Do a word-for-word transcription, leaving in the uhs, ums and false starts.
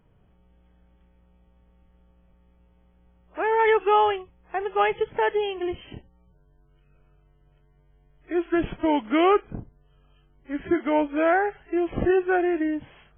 Where are you going? I'm going to study English. Is the school good? If you go there, you'll see that it is.